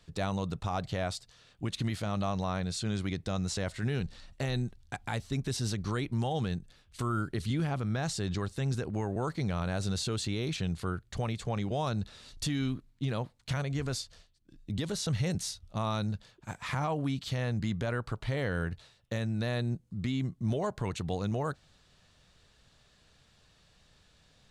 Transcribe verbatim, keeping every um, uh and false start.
download the podcast, which can be found online as soon as we get done this afternoon. And I think this is a great moment for, if you have a message or things that we're working on as an association for twenty twenty-one, to, you know, kind of give us give us some hints on how we can be better prepared and then be more approachable and more